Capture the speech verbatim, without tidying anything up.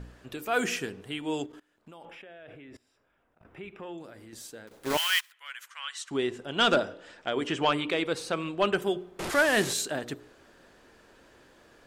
devotion. He will not share his people, his uh, bride, the bride of Christ, with another, uh, which is why he gave us some wonderful prayers uh, to